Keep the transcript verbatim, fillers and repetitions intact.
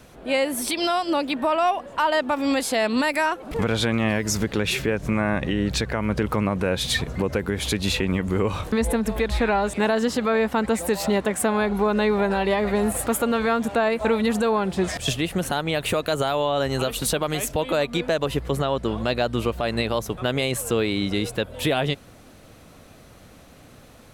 Jest zimno, nogi bolą, ale bawimy się mega. Wrażenia jak zwykle świetne i czekamy tylko na deszcz, bo tego jeszcze dzisiaj nie było. Jestem tu pierwszy raz. Na razie się bawię fantastycznie, tak samo jak było na juwenaliach, więc postanowiłam tutaj również dołączyć. Przyszliśmy sami, jak się okazało, ale nie zawsze trzeba mieć spoko ekipę, bo się poznało tu mega dużo fajnych osób na miejscu i gdzieś te przyjaźnie.